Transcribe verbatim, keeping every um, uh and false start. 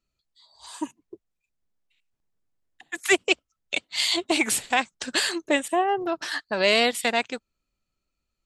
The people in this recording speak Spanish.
Sí, exacto. Pensando, a ver, ¿será que